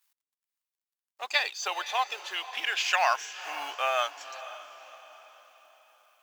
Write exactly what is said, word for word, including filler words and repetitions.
Okay, so we're talking to Peter Scharf, who uh,